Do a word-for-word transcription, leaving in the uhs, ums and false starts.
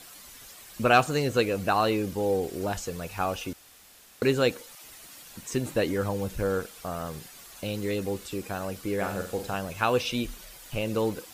but I also think it's like a valuable lesson, like how she, what is like, since that you're home with her, um, and you're able to kind of like be around her full time, like how has she handled